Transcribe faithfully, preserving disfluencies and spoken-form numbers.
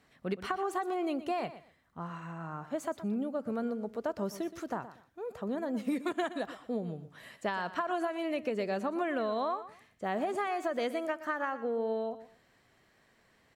우리 팔오삼일 님께 아, 회사 동료가 그만둔 것보다 더 슬프다. 음, 당연한 얘기구나. 어머머. 자, 팔오삼일 님께 제가 선물로, 자, 회사에서 내 생각하라고.